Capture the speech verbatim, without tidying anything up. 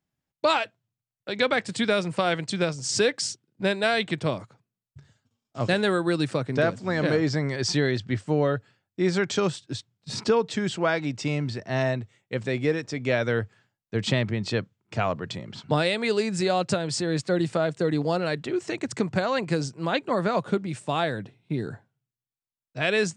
But I go back to two thousand five and two thousand six. Then now you could talk. Okay. Then they were really fucking definitely good. amazing yeah. series before. These are still still two swaggy teams, and if they get it together, they're championship caliber teams. Miami leads the all-time series thirty-five thirty-one, and I do think it's compelling because Mike Norvell could be fired here. That is